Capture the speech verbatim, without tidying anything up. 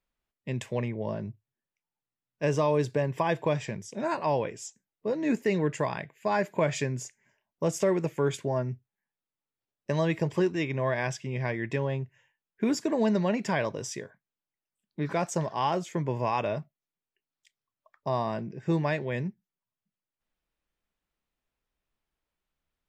in twenty-one has always been five questions. Not always, but a new thing we're trying. Five questions. Let's start with the first one. And let me completely ignore asking you how you're doing. Who's going to win the money title this year? We've got some odds from Bovada on who might win.